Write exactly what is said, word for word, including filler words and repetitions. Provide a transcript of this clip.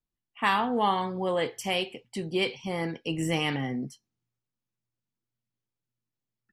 How long will it take to get him examined?